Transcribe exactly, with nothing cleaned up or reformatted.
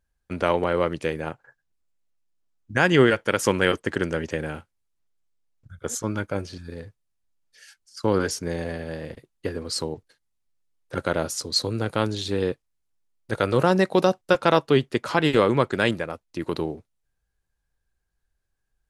なんだお前はみたいな。何をやったらそんな寄ってくるんだみたいな。なんかそんな感じで。そうですね。いやでもそう。だからそう、そんな感じで。だから野良猫だったからといって狩りはうまくないんだなっていうことを